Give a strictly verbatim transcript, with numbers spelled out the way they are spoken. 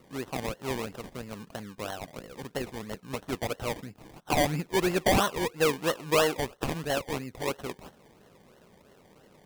vi kommer alien to the thing and, and well, it basically makes you about it healthy. Um, well, the, the, the, the, the, the, the, the, the, the, the, the, the,